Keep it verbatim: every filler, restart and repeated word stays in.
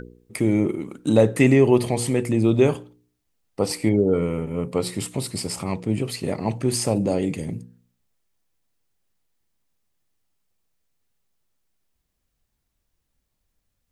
que la télé retransmette les odeurs, parce que, euh, parce que je pense que ça serait un peu dur, parce qu'il est un peu sale, Daryl, quand même.